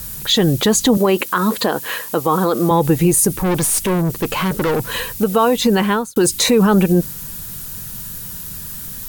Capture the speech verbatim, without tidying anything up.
Just a week after a violent mob of his supporters stormed the Capitol, the vote in the House was two hundred